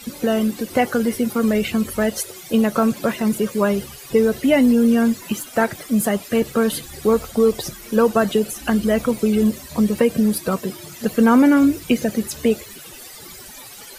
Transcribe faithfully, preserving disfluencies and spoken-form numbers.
plan to tackle disinformation threats in a comprehensive way. The European Union is stuck inside papers, work groups, low budgets and lack of vision on the fake news topic. The phenomenon is at its peak.